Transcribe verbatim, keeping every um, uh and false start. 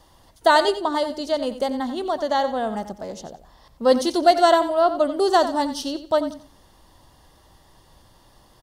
स्थानिक महायुतीच्या नेत्यांनाही मतदार वळवण्यात अपयश आलं। वंचित उमेदवारामुळे बंडू जाधवांची पंच